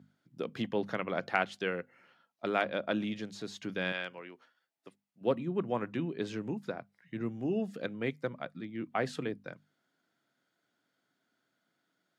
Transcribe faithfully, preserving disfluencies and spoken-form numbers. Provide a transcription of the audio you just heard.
the people kind of attach their alle- allegiances to them, or you. The, what you would want to do is remove that. You remove and make them. You isolate them.